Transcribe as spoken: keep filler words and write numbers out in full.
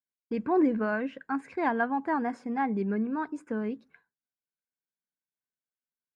Les ponts des Vosges, inscrits à l'Inventaire national des monuments historiques.